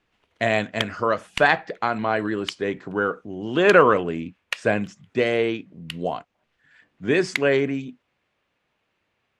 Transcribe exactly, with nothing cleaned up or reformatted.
and and her effect on my real estate career literally since day one. This lady